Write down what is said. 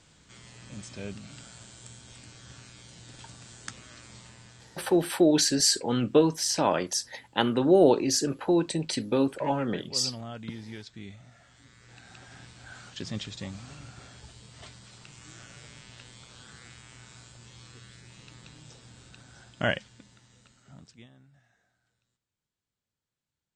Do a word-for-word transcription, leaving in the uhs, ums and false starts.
instead. Powerful forces on both sides, and the war is important to both armies. Wasn't allowed to use U S B, which is interesting. All right. Once again.